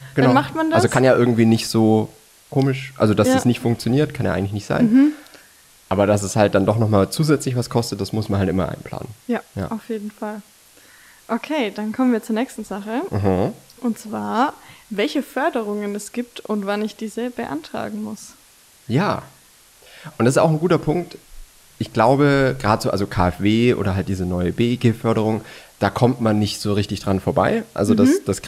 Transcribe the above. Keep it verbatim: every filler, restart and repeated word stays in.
Genau. Dann macht man das. Also kann ja irgendwie nicht so komisch, also dass ja. das nicht funktioniert, kann ja eigentlich nicht sein. Mhm. Aber dass es halt dann doch nochmal zusätzlich was kostet, das muss man halt immer einplanen. Ja, ja, auf jeden Fall. Okay, dann kommen wir zur nächsten Sache. Mhm. Und zwar, welche Förderungen es gibt und wann ich diese beantragen muss. Ja, und das ist auch ein guter Punkt. Ich glaube, gerade so, also KfW oder halt diese neue B E G-Förderung, da kommt man nicht so richtig dran vorbei. Also mhm. das, das